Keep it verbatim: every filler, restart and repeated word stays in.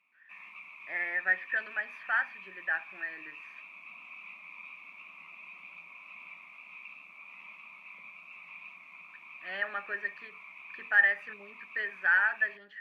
é, vai ficando mais fácil de lidar com eles. É uma coisa que, que parece muito pesada, a gente